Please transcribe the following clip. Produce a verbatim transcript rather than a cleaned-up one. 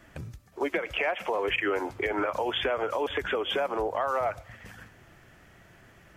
we've got a cash flow issue in in oh seven, oh six, oh seven. Our uh,